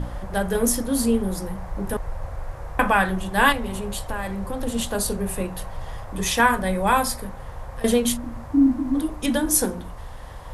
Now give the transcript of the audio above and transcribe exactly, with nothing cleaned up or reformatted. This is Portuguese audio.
da dança e dos hinos, né? Então, o trabalho de Daime, a gente tá, enquanto a gente está sob o efeito do chá, da ayahuasca, a gente tá e dançando.